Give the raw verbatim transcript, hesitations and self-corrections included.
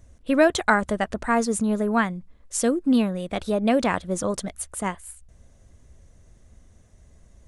He wrote to Arthur that the prize was nearly won, so nearly that he had no doubt of his ultimate success.